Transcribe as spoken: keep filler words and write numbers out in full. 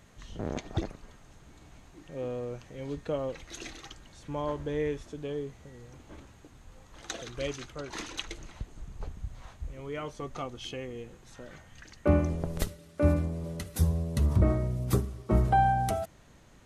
Uh, and we caught small beds today, uh, and baby perch. And we also caught a shad. So.